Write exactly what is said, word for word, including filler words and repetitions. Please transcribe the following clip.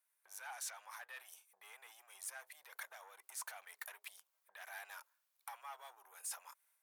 Za a samu hadari da yanayi mai zafi da kaɗawar iska mai ƙarfi da rana, amma babu ruwan sama.